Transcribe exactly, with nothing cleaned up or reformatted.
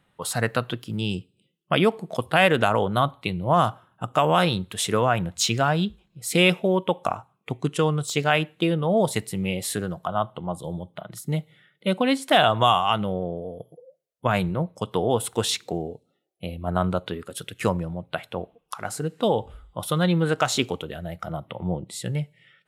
をされたときに、まあ、よく答えるだろうなっていうのは、赤ワインと白ワインの違い、製法とか特徴の違いっていうのを説明するのかなとまず思ったんですね。で、これ自体はまあ、あの、ワインのことを少しこう、えー、学んだというかちょっと興味を持った人からすると、そんなに難しいことではないかなと思うんですよね。